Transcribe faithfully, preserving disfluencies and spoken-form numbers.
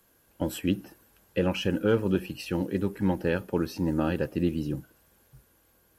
Ensuite, elle enchaîne œuvres de fiction et documentaires pour le cinéma et la télévision.